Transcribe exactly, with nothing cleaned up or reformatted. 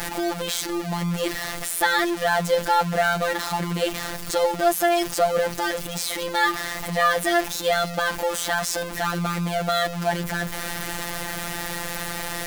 विष्णु मन्दिर सान राज्यका ब्राह्मणहरूले चौध सय चौहत्तर इस्वीमा राजा खियाम्बाको शासनकालमा निर्माण गरेका